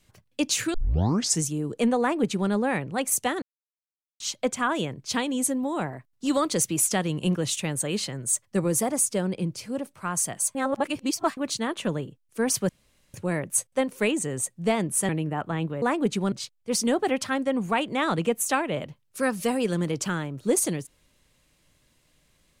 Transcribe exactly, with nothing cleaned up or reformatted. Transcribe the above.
It truly immerses you in the language you want to learn, like Spanish, Italian, Chinese, and more. You won't just be studying English translations. The Rosetta Stone intuitive process will speak language naturally, first with words, then phrases, then learning that language. Language you want. There's no better time than right now to get started. For a very limited time, listeners